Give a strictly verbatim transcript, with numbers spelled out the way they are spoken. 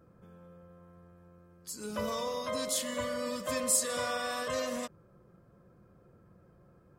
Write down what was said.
To hold the truth inside.